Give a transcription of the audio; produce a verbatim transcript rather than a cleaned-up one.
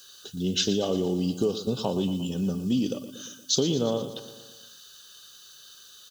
肯定是要有一个很好的语言能力的。所以呢，